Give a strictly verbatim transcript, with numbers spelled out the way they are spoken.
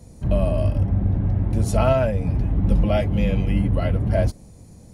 uh, designed the Black Man Lead Rite of Passage.